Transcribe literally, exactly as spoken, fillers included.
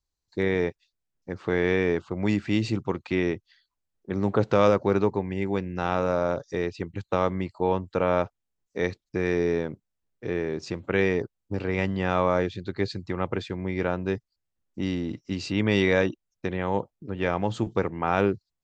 que eh, fue, fue muy difícil porque él nunca estaba de acuerdo conmigo en nada, eh, siempre estaba en mi contra, este, eh, siempre me regañaba, yo siento que sentía una presión muy grande y, y sí, me llegué, a- tenía, nos llevamos súper mal,